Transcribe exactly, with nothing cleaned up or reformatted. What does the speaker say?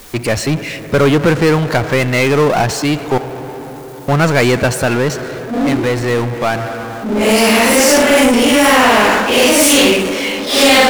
y que así, pero yo prefiero un café negro así con unas galletas tal vez en vez de un pan. Me dejaste sorprendida. Es decir, que la